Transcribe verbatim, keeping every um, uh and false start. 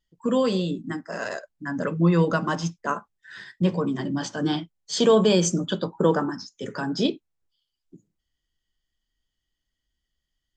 黒い、なんか、なんだろう、模様が混じった猫になりましたね。白ベースのちょっと黒が混じってる感じ。